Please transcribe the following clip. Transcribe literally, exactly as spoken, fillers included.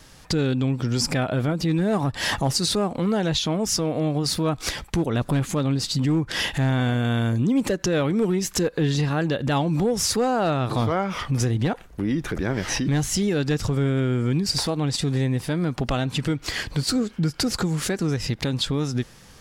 Donc jusqu'à vingt et une heures. Alors ce soir on a la chance, on reçoit pour la première fois dans le studio un imitateur, humoriste, Gérald Dahan. Bonsoir. Bonsoir. Vous allez bien ? Oui, très bien, merci. Merci d'être venu ce soir dans le studio de L N F M pour parler un petit peu de tout, de tout ce que vous faites. Vous avez fait plein de choses, des